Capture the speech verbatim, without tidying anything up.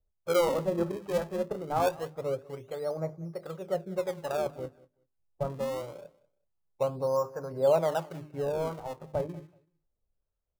Pero, o sea, yo creí que ya se había terminado, pues, pero descubrí que había una quinta, creo que es la quinta temporada, pues, cuando, cuando se lo llevan a una prisión, a otro país,